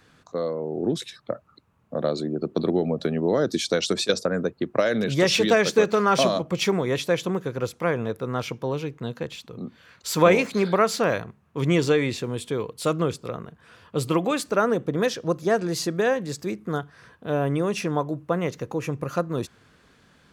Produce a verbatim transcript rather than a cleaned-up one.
У русских так. Разве где-то по-другому это не бывает? Ты считаешь, что все остальные такие правильные? Что я считаю, что такой... это наше... А. Почему? Я считаю, что мы как раз правильные. Это наше положительное качество. Своих вот. Не бросаем, вне зависимости от, с одной стороны. С другой стороны, понимаешь, вот я для себя действительно э, не очень могу понять, как, в общем, проходной...